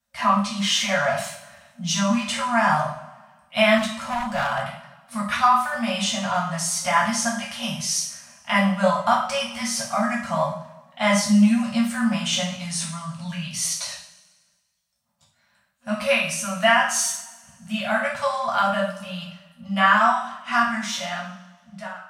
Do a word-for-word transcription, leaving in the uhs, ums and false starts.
County Sheriff Joey Terrell and COGOD for confirmation on the status of the case, and will update this article as new information is released. Okay, so that's the article out of the Now Habersham dot